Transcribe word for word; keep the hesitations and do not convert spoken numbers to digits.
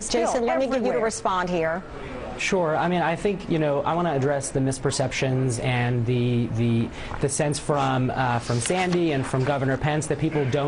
Jason, let me get you to respond here. Sure. I mean, I think, you know, I want to address the misperceptions and the the the sense from uh, from Sandy and from Governor Pence that people don't